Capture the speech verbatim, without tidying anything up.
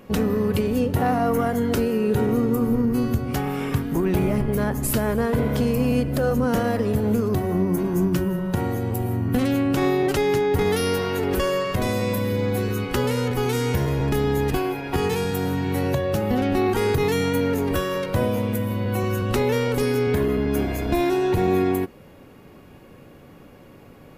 Di awan biru bulian nak sanang kita merindu.